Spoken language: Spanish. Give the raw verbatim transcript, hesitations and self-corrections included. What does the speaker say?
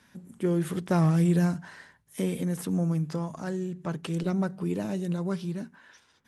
Yo disfrutaba ir a, eh, en este momento al Parque de la Macuira, allá en La Guajira,